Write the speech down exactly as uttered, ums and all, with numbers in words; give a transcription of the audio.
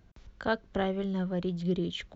как правильно варить гречку